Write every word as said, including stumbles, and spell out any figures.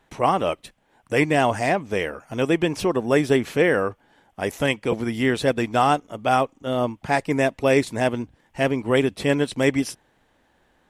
product they now have there. I know they've been sort of laissez-faire, I think, over the years, have they not, about um, packing that place and having having great attendance. Maybe it's